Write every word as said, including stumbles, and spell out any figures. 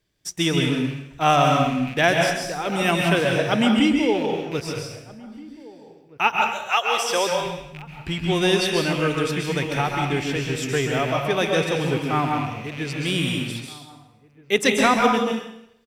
stealing. Um, that's. I mean, I'm sure that. I mean, people. Listen. I, I, I always tell people this whenever there's people that copy their shit just straight up. I feel like that's always a compliment. It just means it's a compliment